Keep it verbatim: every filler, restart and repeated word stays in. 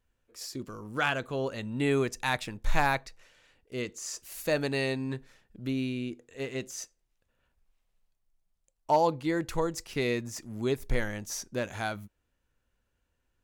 super radical and new. It's action-packed. It's feminine. Be it's all geared towards kids with parents that have